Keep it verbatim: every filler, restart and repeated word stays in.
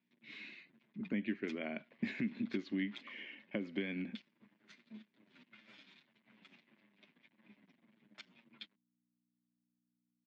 Thank you for that. This week has been